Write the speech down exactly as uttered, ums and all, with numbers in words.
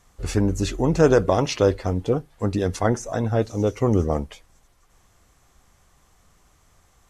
befindet sich unter der Bahnsteigkante und die Empfangseinheit an der Tunnelwand.